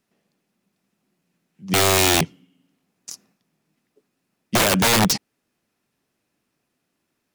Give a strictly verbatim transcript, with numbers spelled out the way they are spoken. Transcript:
the yeah the